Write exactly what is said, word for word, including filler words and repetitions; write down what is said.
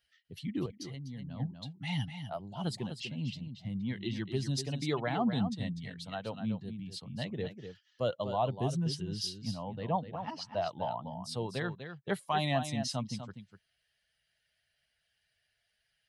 If you do a ten-year note, man, a lot is going to change in ten years. Is your business going to be around in ten years? And I don't mean to be so negative, but a lot of businesses, you know, they don't last that long. So they're they're financing something for